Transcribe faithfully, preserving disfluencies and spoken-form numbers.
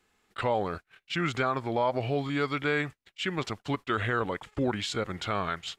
Call her. She was down at the lava hole the other day. She must have flipped her hair like forty-seven times.